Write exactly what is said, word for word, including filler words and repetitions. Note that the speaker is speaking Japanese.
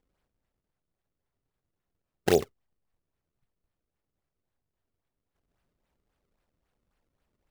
お。